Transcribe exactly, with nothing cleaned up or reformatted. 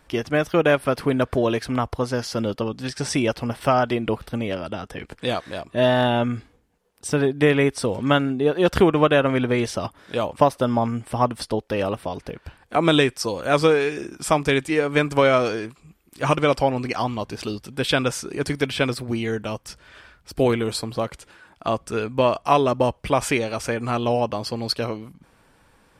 Men jag tror det är för att skynda på liksom den här processen utav att vi ska se att hon är färdigindoktrinerad där typ. Ja, ja. Um, så det, det är lite så. Men jag, jag tror det var det de ville visa. Ja. Fastän man hade förstått det i alla fall typ. Ja, men lite så. Alltså, samtidigt, jag vet inte vad jag... Jag hade velat ha någonting annat i slutet. Det kändes, jag tyckte det kändes weird att, spoilers som sagt, att bara, alla bara placerar sig i den här ladan som de ska